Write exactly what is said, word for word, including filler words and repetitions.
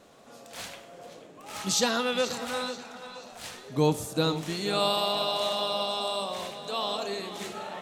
میشه همه بخونن؟ گفتم بیا